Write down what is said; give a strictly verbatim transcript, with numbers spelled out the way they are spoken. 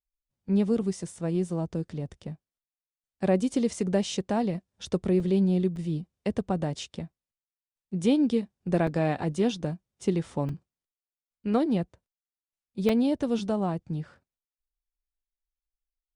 Не вырвусь из своей золотой клетки. Родители всегда считали, что проявление любви – это подачки. Деньги, дорогая одежда, телефон. Но нет. Я не этого ждала от них.